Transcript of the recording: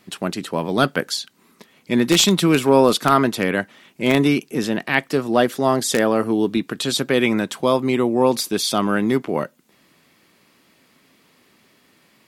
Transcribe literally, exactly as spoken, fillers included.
twenty twelve Olympics. In addition to his role as commentator, Andy is an active, lifelong sailor who will be participating in the twelve meter Worlds this summer in Newport.